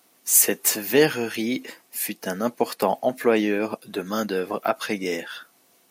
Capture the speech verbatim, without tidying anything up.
Cette verrerie fut un important employeur de main-d'œuvre après-guerre.